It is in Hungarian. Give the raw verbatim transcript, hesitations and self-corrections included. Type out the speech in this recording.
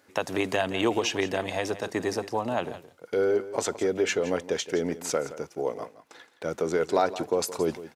Tehát védelmi, jogos védelmi helyzetet idézett volna elő? Az a kérdés, hogy a nagy testvér mit szeretett volna. Tehát azért látjuk azt, hogy